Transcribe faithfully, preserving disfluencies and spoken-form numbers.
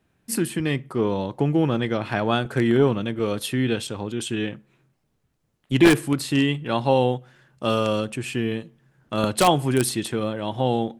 第一次去那个公共的那个海湾可以游泳的那个区域的时候，就是一对夫妻，然后呃就是呃丈夫就骑车，然后